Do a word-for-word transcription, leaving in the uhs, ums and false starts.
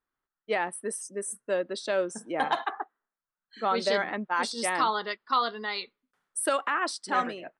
Yes, this this the the show's yeah gone we there should, and back. We should just again. call it a call it a night. So Ash, tell Never me, go.